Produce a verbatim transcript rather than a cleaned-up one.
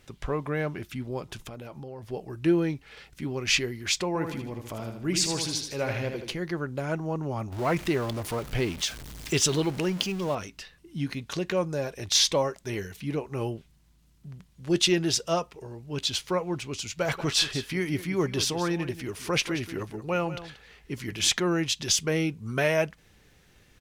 the program. If you want to find out more of what we're doing, if you want to share your story, if you want to find resources, and I have a Caregiver nine one one right there on the front page. It's a little blinking light. You can click on that and start there. If you don't know which end is up or which is frontwards, which is backwards, if you if you are disoriented, if you're frustrated, if you're overwhelmed, if you're discouraged, dismayed, mad,